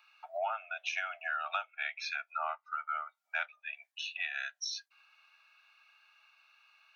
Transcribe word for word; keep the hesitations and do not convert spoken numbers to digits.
won the Junior Olympics if not for those meddling kids.